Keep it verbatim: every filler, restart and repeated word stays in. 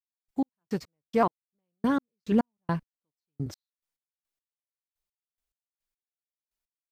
Hoe is het met jou? Mijn naam is Laura. Tot ziens.